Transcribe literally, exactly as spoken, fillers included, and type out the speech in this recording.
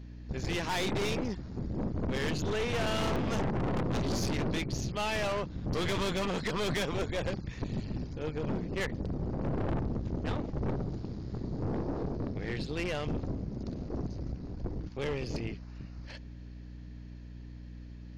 Is he hiding? Where's Liam? I see a big smile. Booga booga booga booga booga. Booga booga. Here. No? Where's Liam? Where is he?